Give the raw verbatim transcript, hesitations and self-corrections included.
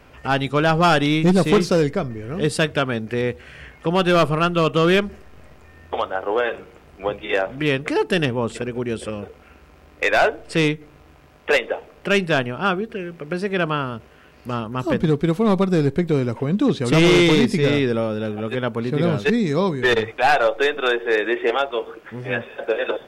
a Nicolás Bari. Es la ¿sí? fuerza del cambio, ¿no? Exactamente. ¿Cómo te va, Fernando? ¿Todo bien? ¿Cómo andás, Rubén? Buen día. Bien. ¿Qué edad tenés vos, seré curioso? ¿Edad? Sí. treinta. treinta años. Ah, ¿viste? Pensé que era más... más, más no, pero, pero forma parte del espectro de la juventud. Si hablamos sí, de política... Sí, de lo, de lo, de lo que es la política. Si hablamos, sí, obvio. Sí, claro, estoy dentro de ese, de ese maco. Uh-huh.